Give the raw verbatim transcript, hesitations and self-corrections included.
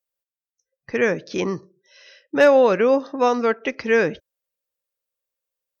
Krøkinn. Med åro var han vørte krøk.